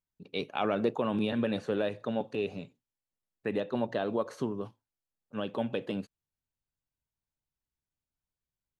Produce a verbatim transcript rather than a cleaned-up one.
Eh, hablar de economía en Venezuela es como que sería como que algo absurdo. No hay competencia.